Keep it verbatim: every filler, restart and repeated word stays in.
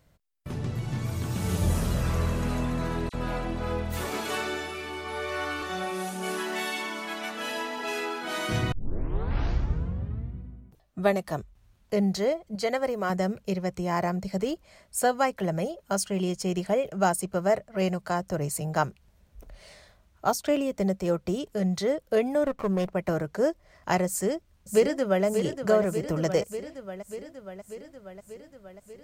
வணக்கம். இன்று ஜனவரி மாதம் இருபத்தி ஆறாம் திகதி செவ்வாய்க்கிழமை. ஆஸ்திரேலிய செய்திகள் வாசிப்பவர் ரேணுகா துரைசிங்கம். ஆஸ்திரேலிய தினத்தையொட்டி இன்று எண்ணூறுக்கும் மேற்பட்டோருக்கு அரசு விருது வழங்கி கௌரவித்துள்ளது.